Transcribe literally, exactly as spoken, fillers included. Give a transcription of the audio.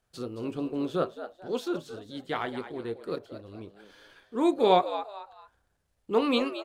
指农村公社，不是指一家一户的个体农民。如果农民